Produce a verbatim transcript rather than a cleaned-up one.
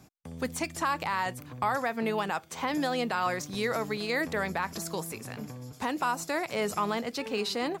With TikTok ads, our revenue went up ten million dollars year over year during back-to-school season. Penn Foster is online education